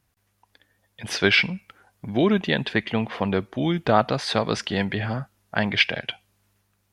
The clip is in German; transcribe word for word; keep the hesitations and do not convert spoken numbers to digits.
Inzwischen wurde die Entwicklung von der Boole Data Service GmbH eingestellt.